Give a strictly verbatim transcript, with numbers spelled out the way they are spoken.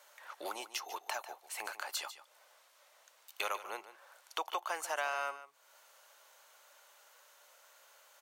운이 좋다고 생각하죠. 여러분은 똑똑한 사람,